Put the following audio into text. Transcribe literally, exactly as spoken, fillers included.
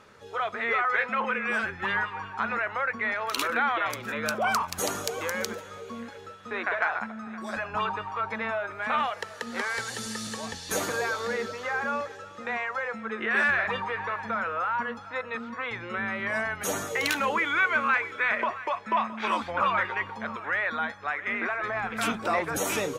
What up, Head? You already know what it is, Jeremy. I know that murder gang over the down, nigga. Jeremy. See, get out. Let them know what the fuck it is, man. Jeremy. This collaboration, y'all know, they ain't ready for this yeah. bitch, man. This bitch gonna start a lot of shit in the streets, man. You hear me? And you know we living like that. Fuck, fuck, fuck. Pull up on them, nigga. At the red light, like, hey. Let them have it. two thousand ten.